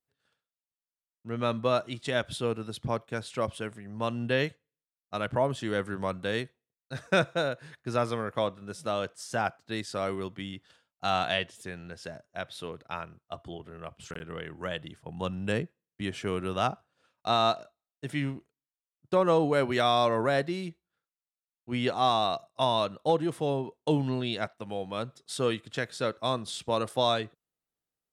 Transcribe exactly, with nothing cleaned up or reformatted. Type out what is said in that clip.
Remember, each episode of this podcast drops every Monday. And I promise you every Monday. Because as I'm recording this now, it's Saturday. So I will be uh, editing this episode and uploading it up straight away, ready for Monday. Be assured of that. Uh, if you don't know where we are already, we are on audio form only at the moment. So you can check us out on Spotify,